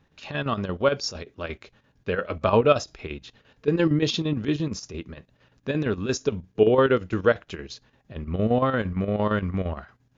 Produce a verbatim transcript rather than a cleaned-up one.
can on their website, like their About Us page, then their mission and vision statement, then their list of board of directors, and more and more and more.